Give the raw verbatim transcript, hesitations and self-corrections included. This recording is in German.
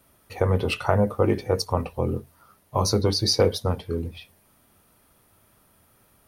Er käme durch keine Qualitätskontrolle, außer durch sich selbst natürlich.